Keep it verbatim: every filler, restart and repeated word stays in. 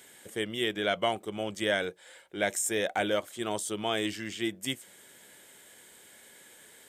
F M I et de la Banque mondiale. L'accès à leur financement est jugé difficile.